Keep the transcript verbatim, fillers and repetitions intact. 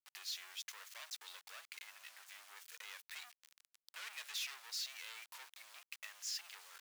this year's Tour de France will look like in an interview with A F P, noting that this year we'll see a, quote, unique and singular